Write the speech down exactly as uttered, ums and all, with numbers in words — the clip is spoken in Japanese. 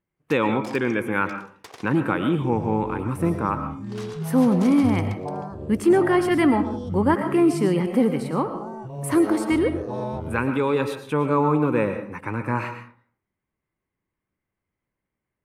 って思ってるんですが、何かいい方法ありませんか？そうね、うちの会社でも語学研修やってるでしょ。参加してる？残業や出張が多いのでなかなか。